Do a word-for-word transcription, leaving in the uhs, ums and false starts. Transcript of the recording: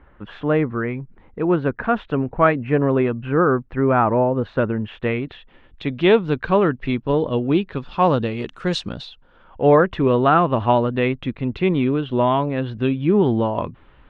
of slavery, it was a custom quite generally observed throughout all the Southern states to give the colored people a week of holiday at Christmas, or to allow the holiday to continue as long as the Yule log.